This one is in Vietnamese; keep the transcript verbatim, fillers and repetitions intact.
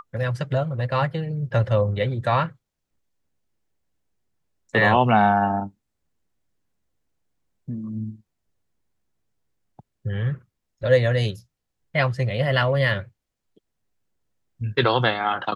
mấy ông sắp lớn rồi mới có chứ thường thường dễ gì có. Tôi bảo Sao? ông là ừm, Ừ. Đổ đi đổ đi, thấy ông suy nghĩ hơi lâu quá nha. cái đố về ờ, thời